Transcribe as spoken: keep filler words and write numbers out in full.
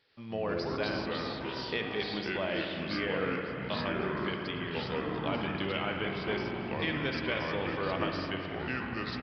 more sense if it was like we're one hundred fifty years old. I've been doing, I've been this, in this vessel for one hundred fifty years.